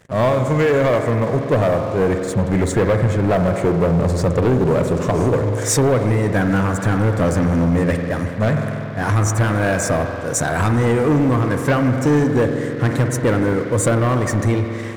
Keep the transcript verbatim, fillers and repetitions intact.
Ja, då får vi höra från Otto här att det är riktigt som att William Sveberg kanske lämnar klubben, alltså Celta Vigo då, efter ett halvår. Såg ni den när hans tränare uttalade sig om honom i veckan? Nej. Hans tränare sa att så här, han är ju ung och han är framtid, han kan inte spela nu. Och sen la han liksom till,